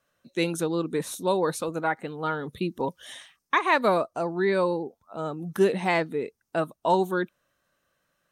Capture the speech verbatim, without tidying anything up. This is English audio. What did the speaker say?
things a little bit slower so that I can learn people. I have a, a real um, good habit of over